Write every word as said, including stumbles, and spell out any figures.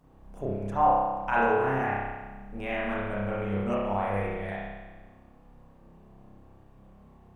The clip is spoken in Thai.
ผมชอบอโรมาเงี้ยมันมันมีนวดออยอะไรอย่างเงี้ย